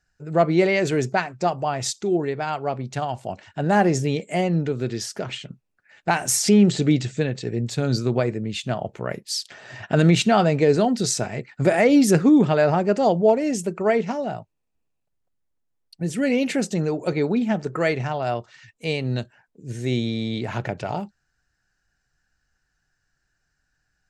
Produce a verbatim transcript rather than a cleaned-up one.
Rabbi Eliezer is backed up by a story about Rabbi Tarfon, and that is the end of the discussion. That seems to be definitive in terms of the way the Mishnah operates. And the Mishnah then goes on to say, Ve'ezahu Hallel HaGadol, what is the great Hallel? It's really interesting that, okay, we have the great Hallel in the Haggadah,